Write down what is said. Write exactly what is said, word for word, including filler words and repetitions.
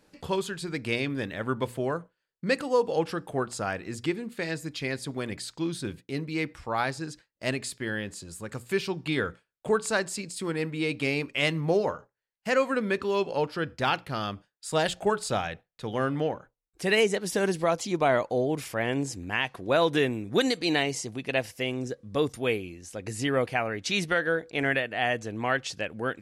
Closer to the game than ever before, Michelob Ultra Courtside is giving fans the chance to win exclusive N B A prizes and experiences like official gear, courtside seats to an N B A game, and more. Head over to michelob ultra dot com slash courtside to learn more. Today's episode is brought to you by our old friends, Mack Weldon. Wouldn't it be nice if we could have things both ways, like a zero-calorie cheeseburger, internet ads in March that weren't